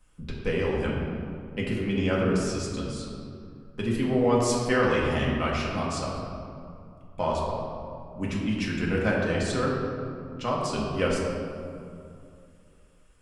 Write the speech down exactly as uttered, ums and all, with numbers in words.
to bail him, and give him any other assistance, that if he were once fairly hanged, I should not suffer. Boswell. Would you eat your dinner that day, sir? Johnson. Yes,